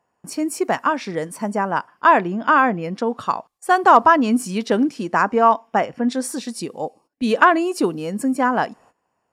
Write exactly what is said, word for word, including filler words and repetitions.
一千七百二十人参加了二零二二年周考，三到八年级整体达标 百分之四十九， 比二零一九年增加了